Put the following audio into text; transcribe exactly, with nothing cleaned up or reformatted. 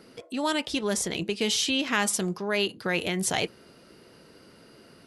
You want to keep listening because she has some great, great insight.